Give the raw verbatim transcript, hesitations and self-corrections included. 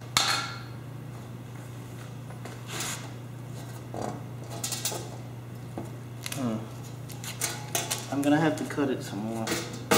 Hmm. I'm gonna have to cut it some more.